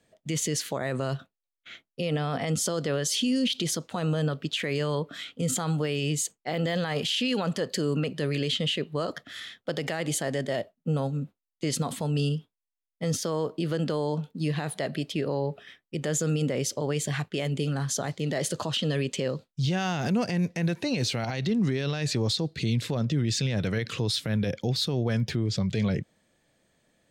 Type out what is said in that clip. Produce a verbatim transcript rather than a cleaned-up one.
this is forever. You know, and so there was huge disappointment or betrayal in some ways. And then like she wanted to make the relationship work, but the guy decided that, no, this is not for me. And so even though you have that B T O, it doesn't mean that it's always a happy ending lah. So I think that's the cautionary tale. Yeah, I know. And, and the thing is, right, I didn't realize it was so painful until recently. I had a very close friend that also went through something like